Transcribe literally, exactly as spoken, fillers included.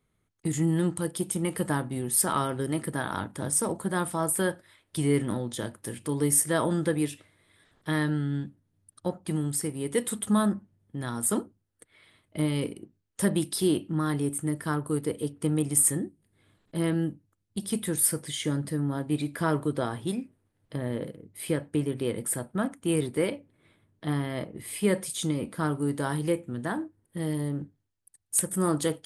Ürünün paketi ne kadar büyürse, ağırlığı ne kadar artarsa o kadar fazla giderin olacaktır. Dolayısıyla onu da bir em, optimum seviyede tutman lazım. E, tabii ki maliyetine kargoyu da eklemelisin. Em, iki tür satış yöntemi var. Biri kargo dahil e, fiyat belirleyerek satmak. Diğeri de e, fiyat içine kargoyu dahil etmeden e, satın alacak